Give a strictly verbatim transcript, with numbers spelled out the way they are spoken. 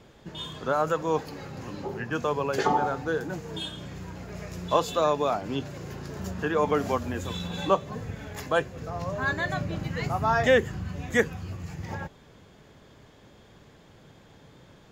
र आजको भिडियो तपाईँलाई यहीँ राख्दै होइन हस् त अब हामी फेरि अगाडि बढ्नेछौँ ल बाई के के